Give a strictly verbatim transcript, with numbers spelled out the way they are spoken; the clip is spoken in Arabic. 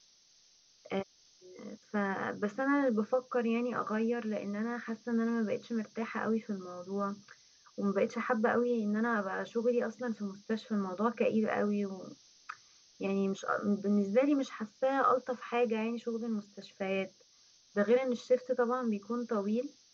آآ فبس أنا بافكّر يعني أغيّر، لإن أنا حاسة إن أنا ما بقيتش مرتاحة أوي في الموضوع، وما بقيتش حابة أوي إن أنا أبقى شغلي أصلًا في مستشفى، الموضوع كئيب أوي و يعني مش أ بالنسبة لي مش حاساه ألطف حاجة يعني شغل المستشفيات، ده غير إن الShift طبعًا بيكون طويل.